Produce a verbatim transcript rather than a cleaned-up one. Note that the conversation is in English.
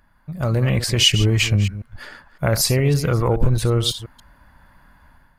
A Linux distribution, a series of open source